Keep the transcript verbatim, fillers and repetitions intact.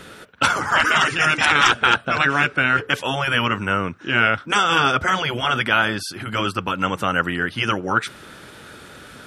right, right there. Like right there. If only they would have known. Yeah. No, uh, apparently one of the guys who goes to Button-Up-A-Thon every year, he either works